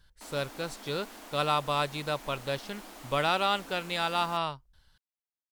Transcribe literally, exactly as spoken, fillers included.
Circus च कलाबाजी दा प्रदर्शन बड़ा र्‌हान करने आह्‌ला हा!